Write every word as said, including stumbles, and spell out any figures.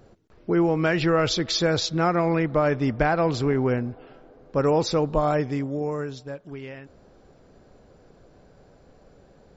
We will measure our success not only by the battles we win, but also by the wars that we end.